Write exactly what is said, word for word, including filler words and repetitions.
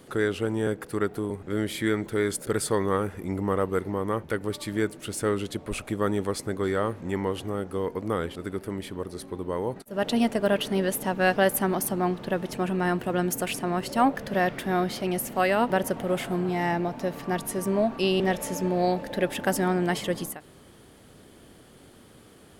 Kojarzenie, które tu wymyśliłem, to jest persona Ingmara Bergmana. Tak właściwie przez całe życie poszukiwanie własnego ja, nie można go odnaleźć, dlatego to mi się bardzo spodobało. Zobaczenie tegorocznej wystawy polecam osobom, które być może mają problem z tożsamością, które czują się nieswojo. Bardzo poruszył mnie motyw narcyzmu i narcyzmu, który przekazują nam nasi rodzice.